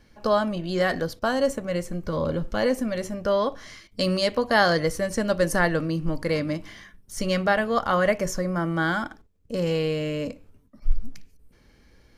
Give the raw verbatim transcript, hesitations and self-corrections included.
toda mi vida, los padres se merecen todo, los padres se merecen todo. En mi época de adolescencia no pensaba lo mismo, créeme. Sin embargo, ahora que soy mamá, eh,